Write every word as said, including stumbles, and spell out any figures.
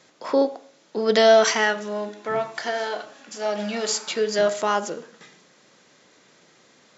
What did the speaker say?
who would have broken the news to the father.